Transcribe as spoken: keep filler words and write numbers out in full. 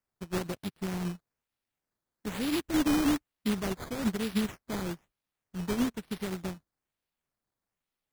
вода океан. Жили пингвины небольшой дружной стаей в домиках изо льда.